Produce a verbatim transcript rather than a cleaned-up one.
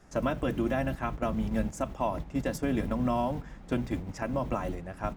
สามารถเปิดดูได้นะครับเรามีเงินซัพพอร์ตที่จะช่วยเหลือน้องๆจนถึงชั้นม.ปลายเลยนะครับ